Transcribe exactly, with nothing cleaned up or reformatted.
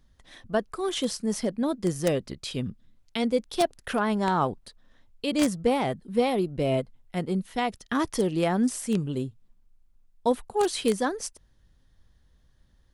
But consciousness had not deserted him, and it kept crying out, "It is bad, very bad, and in fact utterly unseemly." Of course his unst